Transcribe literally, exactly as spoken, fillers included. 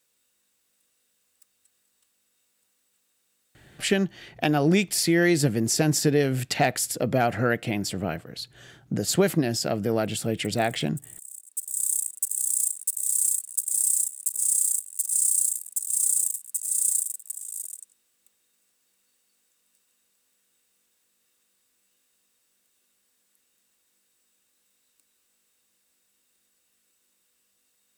And a leaked series of insensitive texts about hurricane survivors. The swiftness of the legislature's action